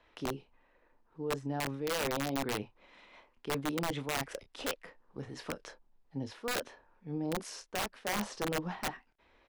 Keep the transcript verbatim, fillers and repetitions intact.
He, who was now very angry, gave the image of wax a kick with his foot, and his foot remained stuck fast in the wax.